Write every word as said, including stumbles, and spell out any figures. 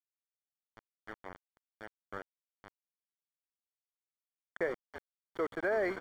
Okay, so today